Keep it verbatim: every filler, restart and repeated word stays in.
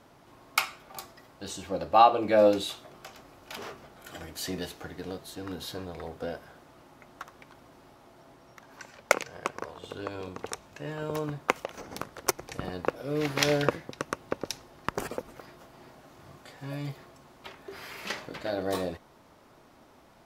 This is where the bobbin goes. We can see this pretty good. Let's zoom this in a little bit. Alright, we'll zoom down and over. Okay. Put that right in.